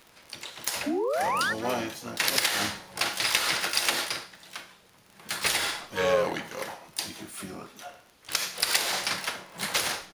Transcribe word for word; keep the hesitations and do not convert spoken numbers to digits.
I don't know why it's not clicking. There we go. You can feel it.